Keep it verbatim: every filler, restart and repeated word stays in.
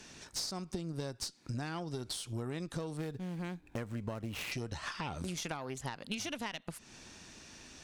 something that now that we're in COVID, mm-hmm. everybody should have. You should always have it. You should have had it before.